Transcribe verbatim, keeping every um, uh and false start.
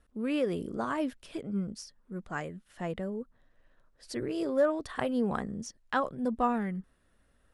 "Really, live kittens," replied Fido. "Three little tiny ones, out in the barn."